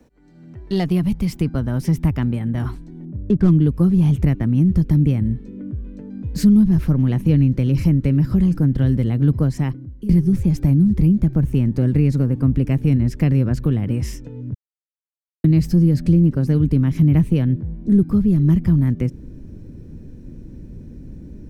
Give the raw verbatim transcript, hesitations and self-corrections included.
La diabetes tipo dos está cambiando, y con Glucovia el tratamiento también. Su nueva formulación inteligente mejora el control de la glucosa y reduce hasta en un treinta por ciento el riesgo de complicaciones cardiovasculares. En estudios clínicos de última generación, Glucovia marca un antes